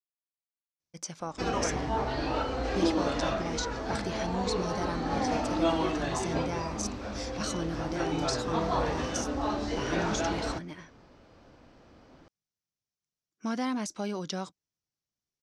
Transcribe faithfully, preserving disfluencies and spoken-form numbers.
اتفاق می‌افتد. یک بار قبلش وقتی هنوز مادرم روی خط روایتم زنده است و خانواده هنوز خانواده است و هنوز توی خانه‌ام. مادرم از پای اجاق